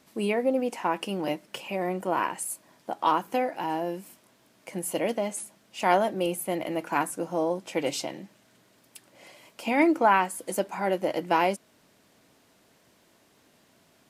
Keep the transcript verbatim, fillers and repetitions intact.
We are going to be talking with Karen Glass, the author of, consider this, Charlotte Mason in the Classical Tradition. Karen Glass is a part of the advisory